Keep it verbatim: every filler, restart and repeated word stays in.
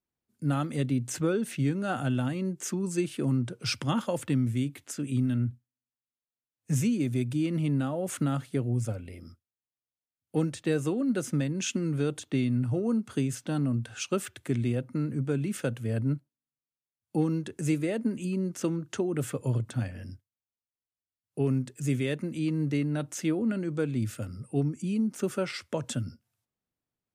nahm er die zwölf Jünger allein zu sich und sprach auf dem Weg zu ihnen: Siehe, wir gehen hinauf nach Jerusalem. Und der Sohn des Menschen wird den Hohenpriestern und Schriftgelehrten überliefert werden, und sie werden ihn zum Tode verurteilen. Und sie werden ihn den Nationen überliefern, um ihn zu verspotten.